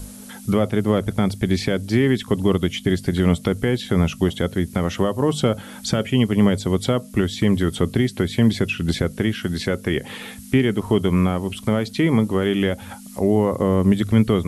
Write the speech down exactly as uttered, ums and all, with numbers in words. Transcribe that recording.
два три два пятнадцать пятьдесят девять, код города четыреста девяносто пять. Наши гости ответят на ваши вопросы. Сообщение принимается в WhatsApp плюс семь девятьсот три сто семьдесят шестьдесят три шестьдесят три. Перед уходом на выпуск новостей мы говорили о медикаментозном